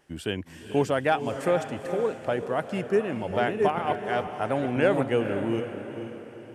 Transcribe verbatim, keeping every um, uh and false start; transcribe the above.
And of course, I got my trusty toilet paper. I keep it in my back pocket. I, I don't never go to the wood.